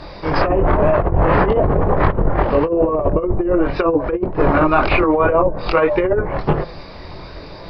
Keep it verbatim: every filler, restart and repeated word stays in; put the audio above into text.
Besides that, that's it. A little uh, boat there that sells bait and I'm not sure what else right there.